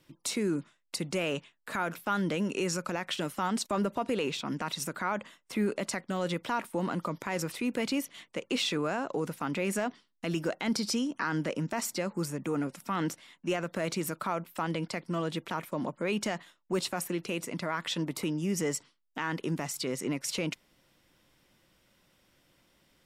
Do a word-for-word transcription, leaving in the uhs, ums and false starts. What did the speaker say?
to today. Crowdfunding is a collection of funds from the population, that is the crowd, through a technology platform and comprised of three parties: the issuer or the fundraiser, a legal entity, and the investor, who's the donor of the funds. The other party is a crowdfunding technology platform operator, which facilitates interaction between users and investors in exchange